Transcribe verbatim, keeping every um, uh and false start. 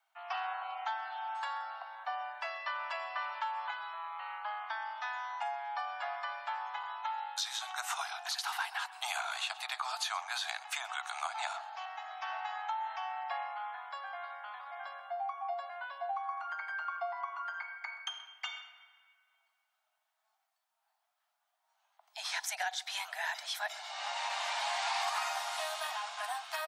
Sie sind gefeuert. Es ist doch Weihnachten. Ja, ich habe die Dekoration gesehen. Viel Glück im neuen Jahr. Ich habe sie gerade spielen gehört. Ich wollte...